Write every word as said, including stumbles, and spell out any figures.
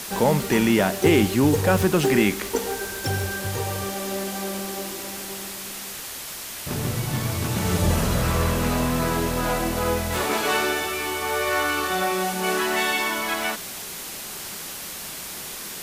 κομ.au κάθετος Greek.